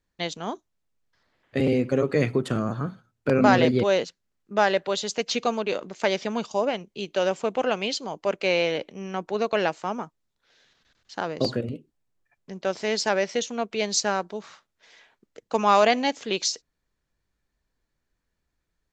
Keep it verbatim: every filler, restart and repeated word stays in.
¿no? Eh, creo que he escuchado, ajá, pero no Vale, leí. pues, vale, pues este chico murió, falleció muy joven y todo fue por lo mismo, porque no pudo con la fama, Ok, ¿sabes? Entonces, a veces uno piensa, "Buf", como ahora en Netflix